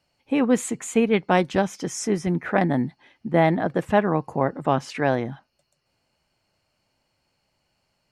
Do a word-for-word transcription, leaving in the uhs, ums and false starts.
He was succeeded by Justice Susan Crennan, then of the Federal Court of Australia.